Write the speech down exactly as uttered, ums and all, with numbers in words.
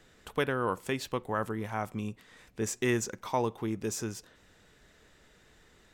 Twitter or Facebook, wherever you have me. This is a colloquy. This is